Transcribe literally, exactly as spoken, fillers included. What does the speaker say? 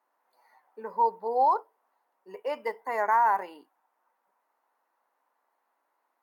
الهبوط، الاضطراري.